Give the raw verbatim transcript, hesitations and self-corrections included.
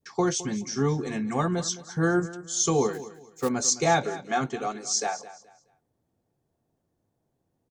horseman drew an enormous curved sword from a scabbard mounted on his saddle.